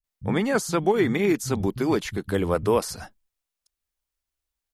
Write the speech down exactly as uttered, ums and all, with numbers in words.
У меня с собой имеется бутылочка кальвадоса.